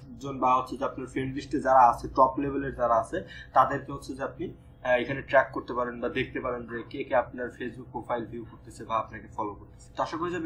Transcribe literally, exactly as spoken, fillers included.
জন বা হচ্ছে যে আপনার ফ্রেন্ড লিস্টে যারা আছে টপ লেভেলের যারা আছে তাদেরকে হচ্ছে যে আপনি এখানে ট্র্যাক করতে পারেন বা দেখতে পারেন যে কে কে আপনার ফেসবুক প্রোফাইল ভিউ করতেছে বা আপনাকে ফলো করতেছে। তো আশা করি